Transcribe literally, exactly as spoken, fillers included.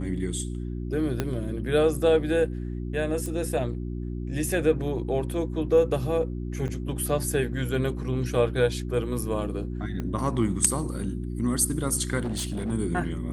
biliyorsun. Değil mi değil mi? Yani biraz daha bir de ya nasıl desem lisede bu ortaokulda daha çocukluk saf sevgi üzerine kurulmuş arkadaşlıklarımız vardı. Aynen. Daha duygusal. Üniversite biraz çıkar ilişkilerine de Heh, dönüyor.